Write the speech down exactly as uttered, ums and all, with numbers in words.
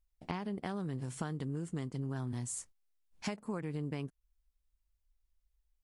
Add an element of fun to movement and wellness. Headquartered in Bangkok.